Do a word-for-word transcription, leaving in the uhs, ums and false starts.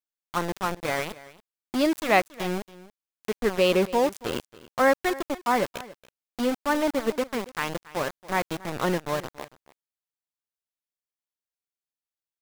On the contrary, the insurrection, the pervaded whole state, or a principal part of it, the employment of a different kind of force might become unavoidable.